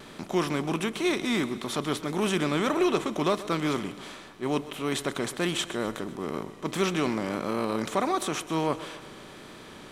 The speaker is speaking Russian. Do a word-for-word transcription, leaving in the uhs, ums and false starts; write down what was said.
кожаные бурдюки и, соответственно, грузили на верблюдов и куда-то там везли. И вот есть такая историческая, как бы, подтвержденная э, информация, что